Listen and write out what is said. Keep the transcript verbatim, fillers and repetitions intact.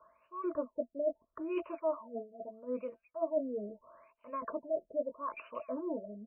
Front of the beautiful home had emerged as a new, and I could not give it up for anyone.